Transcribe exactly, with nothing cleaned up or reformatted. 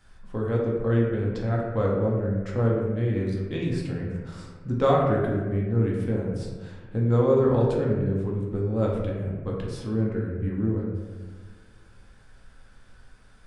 For had the party been attacked by a wandering tribe of natives of any strength, the doctor could have made no defense, and no other alternative would have been left to him but to surrender and be ruined.